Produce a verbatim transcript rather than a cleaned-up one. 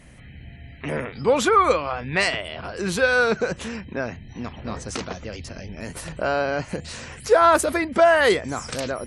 Bonjour, mère. Je... Non, non, non, ça c'est pas terrible, ça. Euh... Tiens, ça fait une paye. Non, alors...